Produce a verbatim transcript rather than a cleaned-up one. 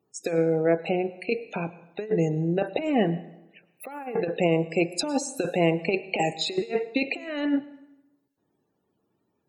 Stir a pancake, pop it in the pan. Fry the pancake, toss the pancake, catch it if you can.